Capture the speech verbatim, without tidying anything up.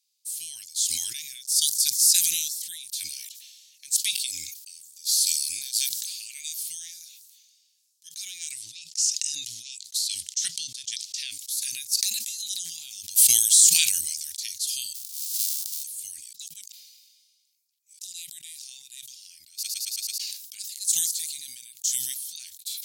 four this morning, and it sets at seven oh three tonight. And speaking of the sun, is it hot enough for you? We're coming out of weeks and weeks of triple-digit temps, and it's going to be a little while before sweater weather takes hold. California. The Labor Day holiday behind us, but I think it's worth taking a minute to reflect